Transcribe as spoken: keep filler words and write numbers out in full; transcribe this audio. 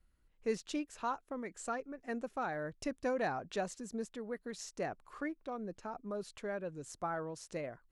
His cheeks hot from excitement and the fire, tiptoed out just as Mister Wicker's step creaked on the topmost tread of the spiral stair.